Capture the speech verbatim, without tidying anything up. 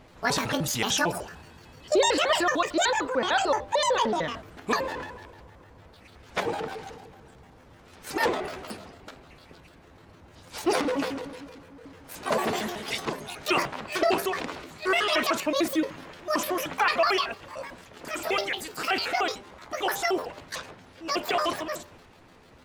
我想跟你学生活。其实我现在不要做这样的。这，我说，这他成心，我说是大导演，我演技还可以，够生活，我叫我怎么？